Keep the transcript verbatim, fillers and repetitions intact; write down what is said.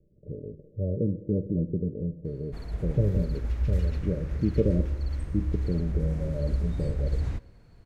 Uh, and just mentioned it also with uh, yeah, keep it up, keep the thing going on, and all that.